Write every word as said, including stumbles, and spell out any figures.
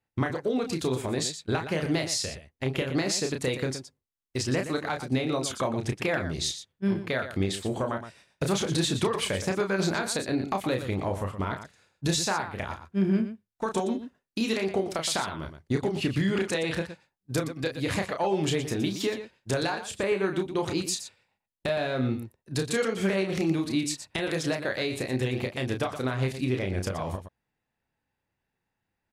Maar de ondertitel ervan is La Kermesse. En kermesse betekent, is letterlijk uit het Nederlands gekomen de kermis. Mm. Een kerkmis vroeger, maar het was dus het dorpsfeest. Daar hebben we wel eens een, uitzet, een aflevering over gemaakt. De Sagra. Mm-hmm. Kortom, iedereen komt daar samen. Je komt je buren tegen. De, de, je gekke oom zingt een liedje. De luidspeler doet nog iets. Um, de turnvereniging doet iets. En er is lekker eten en drinken. En de dag daarna heeft iedereen het erover.